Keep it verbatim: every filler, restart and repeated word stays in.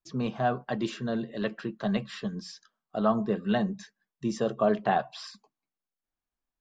may have additional electric connections along their length; these are called taps.